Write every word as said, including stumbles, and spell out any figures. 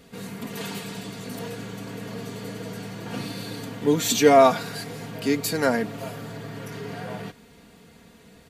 Moose Jaw gig tonight.